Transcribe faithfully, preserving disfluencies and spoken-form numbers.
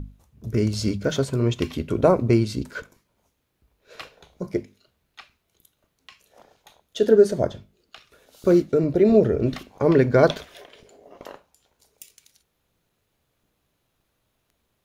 Basic, așa se numește kit-ul, da? Basic. Ok. Ce trebuie să facem? Păi, în primul rând, am legat